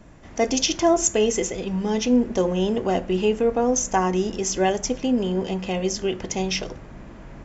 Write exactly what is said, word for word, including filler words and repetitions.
The digital space is an emerging domain where behavioural study is relatively new and carries great potential.